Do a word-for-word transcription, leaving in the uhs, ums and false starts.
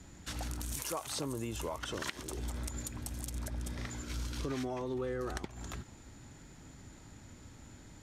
drop some of these rocks on you. Put them all the way around.